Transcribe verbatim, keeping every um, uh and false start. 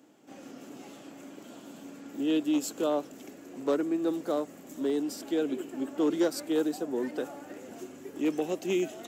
ये जी इसका बर्मिंघम का मेन स्क्वायर, विक्टोरिया स्क्वायर इसे बोलते हैं। ये बहुत ही